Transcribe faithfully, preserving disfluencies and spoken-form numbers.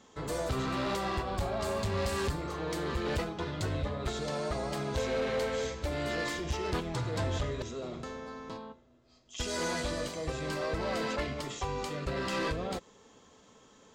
Czemu tylko zimować i myślicie na